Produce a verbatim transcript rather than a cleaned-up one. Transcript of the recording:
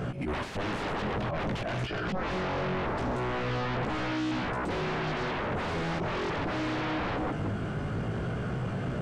your favorite podcatcher.